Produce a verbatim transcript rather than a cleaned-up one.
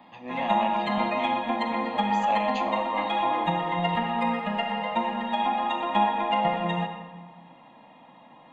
همه عمل کردیم کار سر چهار راه رو